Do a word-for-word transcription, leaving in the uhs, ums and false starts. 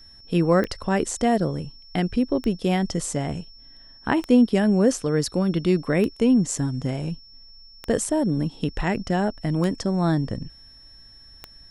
He worked quite steadily, and people began to say, "I think young Whistler is going to do great things some day." But suddenly he packed up and went to London.